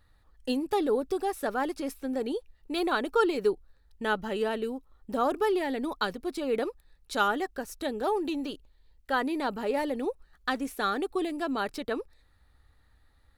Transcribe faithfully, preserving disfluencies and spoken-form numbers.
ఇంత లోతుగా సవాలు చేస్తుందని నేను అనుకోలేదు! నా భయాలు, దౌర్బల్యాలను అదుపు చేయడం చాలా కష్టంగా ఉండింది, కానీ నా భయాలను అది సానుకూలంగా మార్చటం